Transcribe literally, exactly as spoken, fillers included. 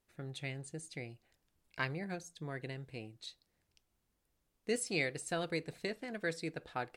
from Transhistory. I'm your host, Morgan M. Page. This year, to celebrate the fifth anniversary of the podcast,